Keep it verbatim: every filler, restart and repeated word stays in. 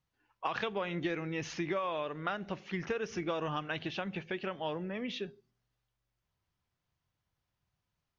آخه با این گرونی سیگار من تا فیلتر سیگار رو هم نکشم که فکرم آروم نمیشه.